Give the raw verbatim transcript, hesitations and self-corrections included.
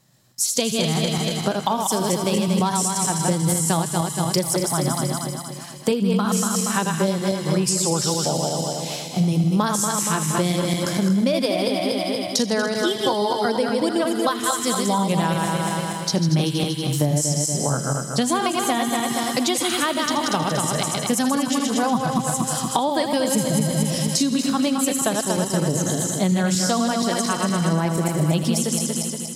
staken it, but also that they must have been self-disciplined. They must have been resourceful, and they must have been committed to their people, or they wouldn't have lasted long enough to make this work. Does that make sense? I just had to talk about this because I wanted you to realize all that goes into becoming successful with your business. And there's so much that's happened in your life that's going to make you successful.